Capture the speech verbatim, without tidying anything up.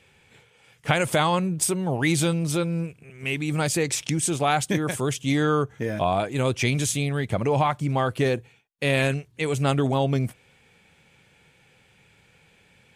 kind of found some reasons and maybe even I say excuses last year, first year, yeah. uh, you know, change of scenery, coming to a hockey market, and it was an underwhelming